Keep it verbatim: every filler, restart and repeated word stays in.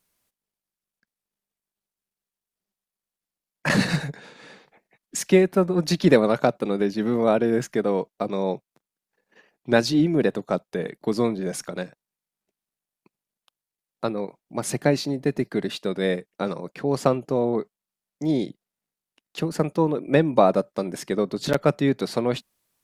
スケートの時期ではなかったので自分はあれですけど、あの、ナジイムレとかってご存知ですかね。あの、まあ、世界史に出てくる人で、あの、共産党に、共産党のメンバーだったんですけど、どちらかというとその人